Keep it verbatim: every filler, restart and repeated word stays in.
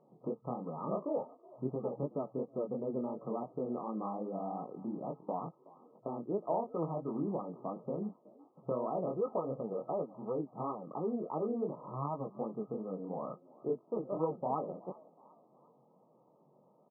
this time around. Oh, cool. Because I picked up this uh, the Mega Man collection on my uh, the Xbox, and it also had the rewind function. So I had your pointer finger. I had a great time. I don't even, I don't even have a pointer finger anymore. It's just robotic.